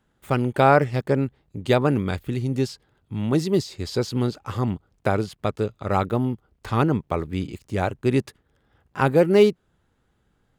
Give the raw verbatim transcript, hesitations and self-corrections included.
فنکار ہٮ۪کَن گٮ۪وَن محفِلہِ ہٕنٛدِس مٔنٛزِمِس حصس منٛز اہم طرز پتہٕ راگم تھانم پلوی اختیار کٔرِتھ، اگرنے